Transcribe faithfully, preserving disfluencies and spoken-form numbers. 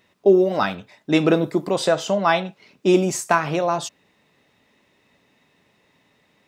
ou online. Lembrando que o processo online ele está relacionado